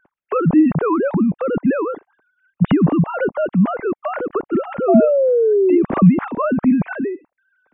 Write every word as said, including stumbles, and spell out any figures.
परदेश दौऱ्याहून परतल्यावर जेव्हा भारतात माझं पारपत्र हरवलं तेव्हा मी हवालदिल झाले.